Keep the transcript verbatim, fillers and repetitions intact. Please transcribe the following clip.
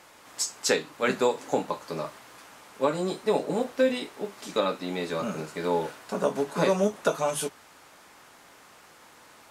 ちっちゃい割とコンパクトな割にでも思ったより大きいかなってイメージはあったんですけど、うん、ただ僕が持った感触、はい、